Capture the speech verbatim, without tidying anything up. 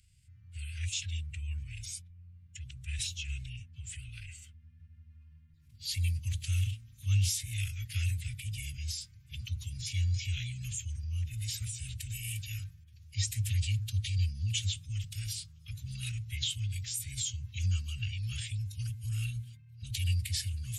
They're actually doorways to the best journey of your life. Sin importar cuál sea la carga que lleves, en tu conciencia hay una forma de deshacerte de ella. Este trayecto tiene muchas puertas. Acumular peso en exceso y una mala imagen corporal no tienen que ser una